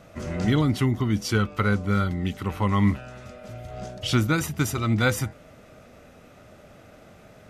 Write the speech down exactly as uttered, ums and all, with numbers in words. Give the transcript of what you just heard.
Milan Ćunković pred mikrofonom. šezdeset sedamdeset